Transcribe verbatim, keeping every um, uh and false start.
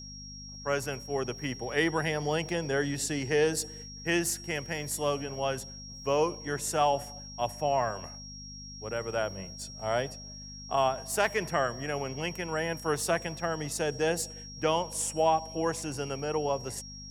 President for the people. Abraham Lincoln, there you see his. His campaign slogan was, vote yourself a farm, whatever that means, all right? Uh, second term, you know, when Lincoln ran for a second term, he said this, don't swap horses in the middle of the